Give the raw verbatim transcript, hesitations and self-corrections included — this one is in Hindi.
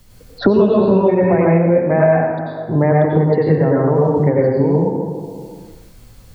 सुनो सुनो मेरे भाई, मैं मैं तुम्हें अच्छे से जानता हूँ कैसे हो।